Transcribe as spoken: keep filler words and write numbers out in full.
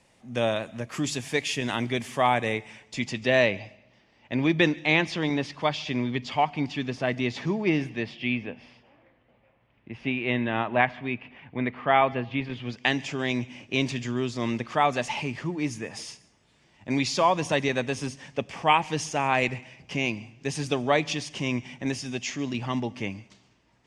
the, the crucifixion on Good Friday to today. And we've been answering this question. We've been talking through this idea: is who is this Jesus? You see, in uh, last week, when the crowds, as Jesus was entering into Jerusalem, the crowds asked, hey, who is this? And we saw this idea that this is the prophesied king. This is the righteous king, and this is the truly humble king.